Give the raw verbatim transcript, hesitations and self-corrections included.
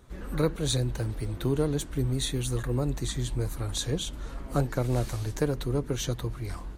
Representa en pintura les primícies del romanticisme francès, encarnat en literatura per Chateaubriand.